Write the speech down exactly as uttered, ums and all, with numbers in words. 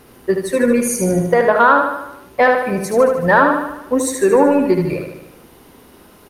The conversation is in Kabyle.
d tulmis n talɣa iɣef yettwabna usefru ilelli.